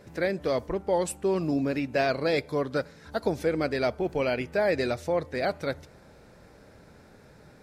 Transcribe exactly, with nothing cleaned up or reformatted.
Trento ha proposto numeri da record, a conferma della popolarità e della forte attrattività